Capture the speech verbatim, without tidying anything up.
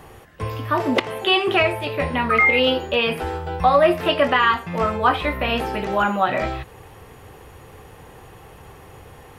Skincare secret number three is always take a bath or wash your face with warm water.